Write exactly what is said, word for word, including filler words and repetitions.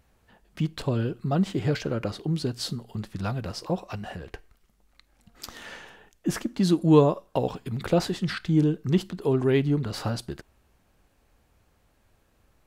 wie toll manche Hersteller das umsetzen und wie lange das auch anhält. Es gibt diese Uhr auch im klassischen Stil, nicht mit Old Radium, das heißt mit